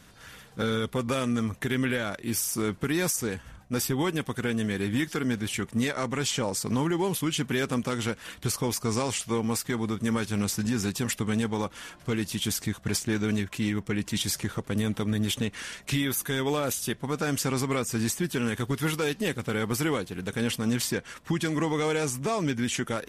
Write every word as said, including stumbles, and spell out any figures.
по данным Кремля из прессы, на сегодня, по крайней мере, Виктор Медведчук не обращался. Но в любом случае, при этом также Песков сказал, что в Москве будут внимательно следить за тем, чтобы не было политических преследований в Киеве, политических оппонентов нынешней киевской власти. Попытаемся разобраться действительно, как утверждают некоторые обозреватели, да, конечно, не все. Путин, грубо говоря, сдал Медведчука